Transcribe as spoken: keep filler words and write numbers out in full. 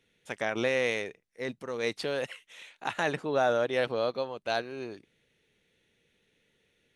sacarle el provecho al jugador y al juego como tal.